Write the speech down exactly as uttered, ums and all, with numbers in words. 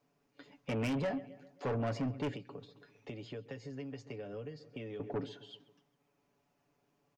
En ella, formó a científicos, dirigió tesis de investigadores y dio cursos.